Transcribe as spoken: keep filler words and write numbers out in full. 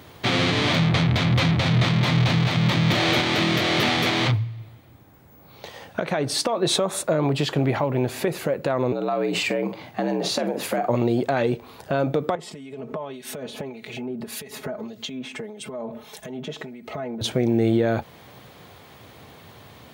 Okay, to start this off, um, we're just going to be holding the fifth fret down on the low E string and then the seventh fret on the A. Um, but basically you're going to bar your first finger because you need the fifth fret on the G string as well. And you're just going to be playing between the uh,